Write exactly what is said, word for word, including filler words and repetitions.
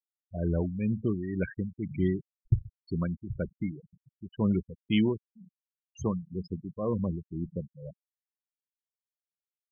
al aumento de la gente que se manifiesta activa. Que son los activos, son los ocupados más los que buscan trabajo.